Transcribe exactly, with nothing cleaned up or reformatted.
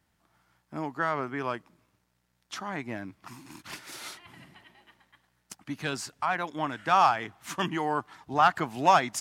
And we'll grab it and be like, try again. Because I don't want to die from your lack of light